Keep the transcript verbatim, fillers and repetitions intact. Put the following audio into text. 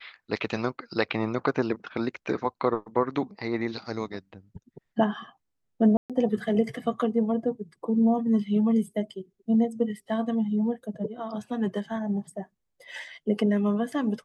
لكن النك... لكن النكت اللي بتخليك تفكر برضو هي دي اللي حلوة جدا. صح. والنقطة اللي بتخليك تفكر دي برضه بتكون نوع من الهيومر الذكي. في ناس بتستخدم الهيومر كطريقة أصلا للدفاع عن نفسها، لكن لما مثلا